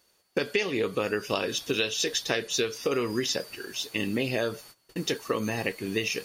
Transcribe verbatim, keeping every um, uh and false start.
Papilio butterflies possess six types of photoreceptors and may have pentachromatic vision.